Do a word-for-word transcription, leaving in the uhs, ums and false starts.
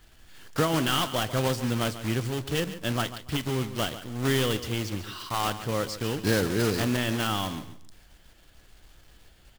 Growing up, like, I wasn't the most beautiful kid, and, like, people would, like, really tease me hardcore at school. Yeah, really? And then, um...